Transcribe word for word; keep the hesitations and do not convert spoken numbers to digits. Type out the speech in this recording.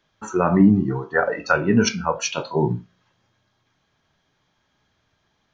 Flaminio, der italienischen Hauptstadt Rom.